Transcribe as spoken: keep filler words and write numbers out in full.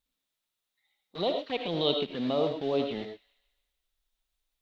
Let's take a look at the Move Voyager